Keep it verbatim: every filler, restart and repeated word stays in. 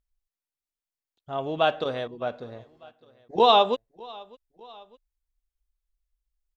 हाँ वो बात तो है, वो बात तो है। वो वो